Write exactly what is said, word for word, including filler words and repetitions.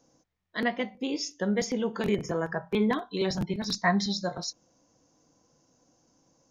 En aquest pis també s'hi localitza la capella i les antigues estances de recepta.